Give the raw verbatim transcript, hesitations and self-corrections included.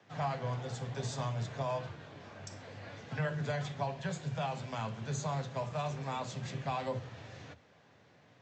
Chicago, and this is what this song is called. The new record's actually called Just a Thousand Miles, but this song is called Thousand Miles from Chicago.